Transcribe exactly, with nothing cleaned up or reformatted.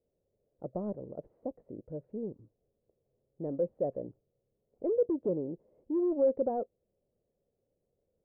a bottle of sexy perfume. Number seven. In the beginning, you will work about